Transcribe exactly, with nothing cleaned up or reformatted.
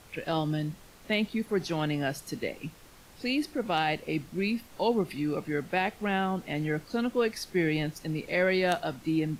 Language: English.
Doctor Ellman, thank you for joining us today. Please provide a brief overview of your background and your clinical experience in the area of D and B.